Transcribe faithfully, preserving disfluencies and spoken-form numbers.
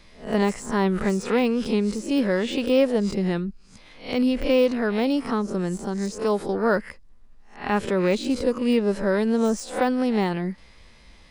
The next time Prince Ring came to see her, she gave them to him, and he paid her many compliments on her skilful work, after which he took leave of her in the most friendly manner.